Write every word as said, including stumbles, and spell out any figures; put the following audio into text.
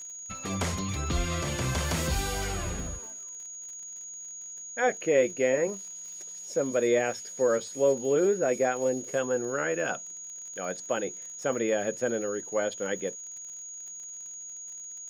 Okay, gang. Somebody asked for a slow blues. I got one coming right up. No, it's funny. Somebody uh, had sent in a request, and I get